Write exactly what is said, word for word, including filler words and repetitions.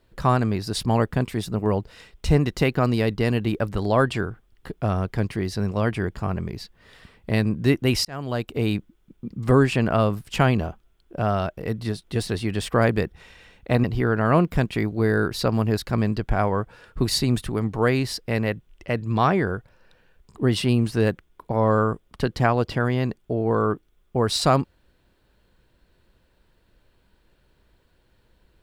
economies, the smaller countries in the world, tend to take on the identity of the larger uh, countries and the larger economies. And they, they sound like a version of China, uh, it just, just as you describe it. And here in our own country, where someone has come into power who seems to embrace and ad- admire regimes that are totalitarian or or some